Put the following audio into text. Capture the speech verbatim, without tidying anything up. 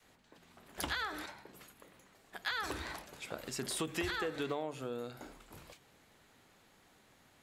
Je sais pas, essayer de sauter peut-être dedans, je...